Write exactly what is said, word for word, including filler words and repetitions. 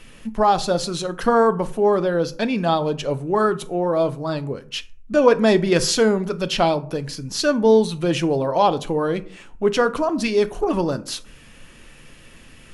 processes occur before there is any knowledge of words or of language, though it may be assumed that the child thinks in symbols, visual or auditory, which are clumsy equivalents.